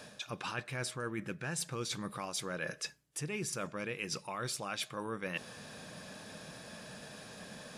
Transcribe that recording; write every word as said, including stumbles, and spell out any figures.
a podcast where I read the best posts from across Reddit. Today's subreddit is r slash pro revent.